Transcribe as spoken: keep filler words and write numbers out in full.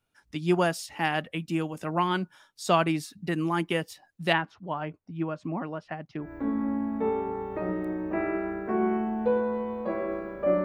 The U S had a deal with Iran. Saudis didn't like it. That's why the U S more or less had to